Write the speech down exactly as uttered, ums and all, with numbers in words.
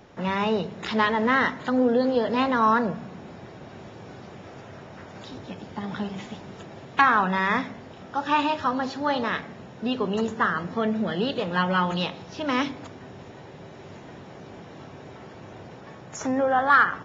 ไงคณะนั้นน่ะต้องรู้เรื่องเยอะแน่นอนขี้เกียจติดตามเขาเลยสิเปล่านะก็แค่ให้เขามาช่วยน่ะดีกว่ามีสามคนหัวรีบอย่างเราเราเนี่ยใช่ไหมฉันรู้แล้วล่ะ